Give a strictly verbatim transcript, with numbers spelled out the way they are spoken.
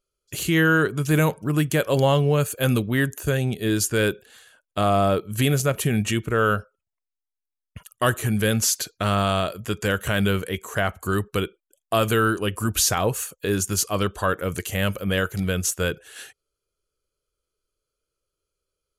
here that they don't really get along with. And the weird thing is that uh, Venus, Neptune, and Jupiter are convinced uh, that they're kind of a crap group, but other like Group South is this other part of the camp, and they are convinced that